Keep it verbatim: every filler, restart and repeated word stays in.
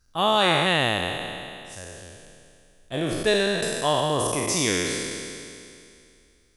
I am a lieutenant of musketeers.